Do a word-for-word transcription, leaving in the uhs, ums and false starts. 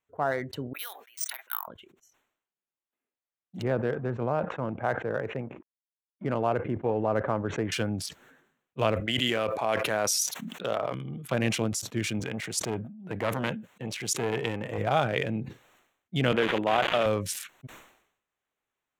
required to wield these technologies? Yeah, there, there's a lot to unpack there. I think, you know, a lot of people, a lot of conversations, a lot of media, podcasts, um, financial institutions interested, the government interested in A I. And, you know, there's a lot of